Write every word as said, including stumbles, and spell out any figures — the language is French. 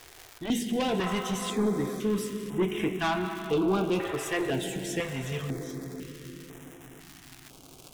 L'histoire des éditions des Fausses Décrétales est loin d'être celle d'un succès des érudits.